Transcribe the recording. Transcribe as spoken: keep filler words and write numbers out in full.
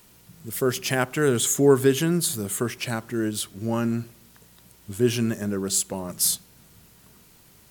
The first chapter, there's four visions. The first chapter is one vision and a response.